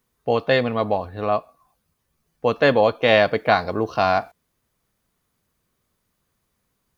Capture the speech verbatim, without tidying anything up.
โปเต้มันมาบอกฉันแล้วโปเต้บอกว่าแกไปก่างกับลูกค้า